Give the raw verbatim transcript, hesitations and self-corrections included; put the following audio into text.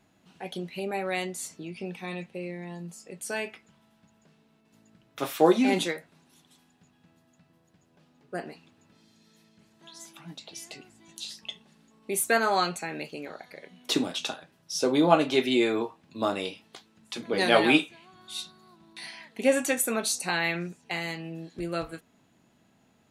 I can pay my rent. You can kind of pay your rent. It's like... Before you... Andrew. Let me. Just fine. Just do it. Just do it. We spent a long time making a record. Too much time. So we want to give you money. To, wait, no, no, no, we... Because it took so much time, and we love the...